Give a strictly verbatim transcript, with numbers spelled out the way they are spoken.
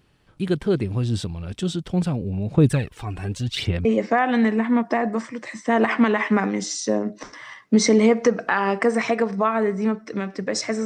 一个特点会是什么呢？就是通常我们会在访谈之前 هي فعلا اللحمة بتاعت بافلو تحسها لحمة لحمة مش مش اللي هي بتبقى كذا حاجة في بعض دي ما بتبقاش حاسس